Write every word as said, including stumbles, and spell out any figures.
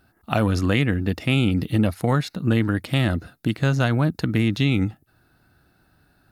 I was later detained in a forced labor camp because I went to Beijing.